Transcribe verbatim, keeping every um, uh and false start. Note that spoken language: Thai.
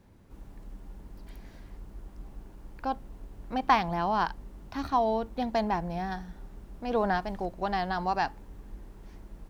ก็ไม่แต่งแล้วอะถ้าเขายังเป็นแบบนี้ไม่รู้นะเป็นกูกูก็แนะนำว่าแบบ